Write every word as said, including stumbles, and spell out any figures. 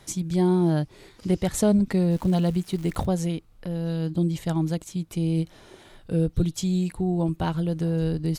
si bien euh, des personnes que, qu'on a l'habitude de croiser euh, dans différentes activités euh, politiques où on parle de, de